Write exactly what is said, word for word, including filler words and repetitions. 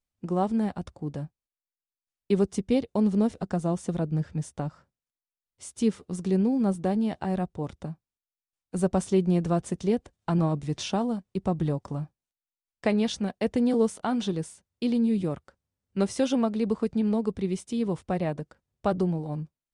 Главное, откуда. И вот теперь он вновь оказался в родных местах. Стив взглянул на здание аэропорта. За последние двадцать лет оно обветшало и поблекло. Конечно, это не Лос-Анджелес или Нью-Йорк, но все же могли бы хоть немного привести его в порядок, подумал он.